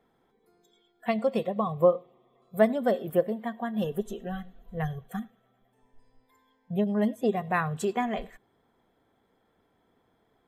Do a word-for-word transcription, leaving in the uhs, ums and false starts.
Khanh có thể đã bỏ vợ, và như vậy việc anh ta quan hệ với chị Loan là hợp pháp. Nhưng lấy gì đảm bảo chị ta lại